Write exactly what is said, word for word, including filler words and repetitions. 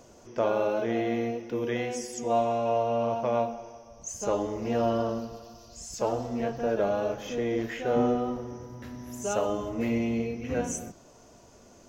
Tare ture swaha saumya saumyatarashesha saumebhyas